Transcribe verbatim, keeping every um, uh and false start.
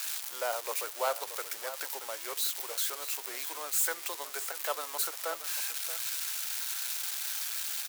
la, los resguardos pertinentes con mayor circulación en sus vehículos en el centro, donde estas cámaras no se están